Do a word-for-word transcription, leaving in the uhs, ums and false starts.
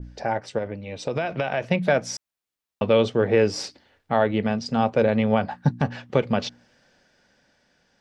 tax revenue. So that, that I think that's those were his arguments, not that anyone put much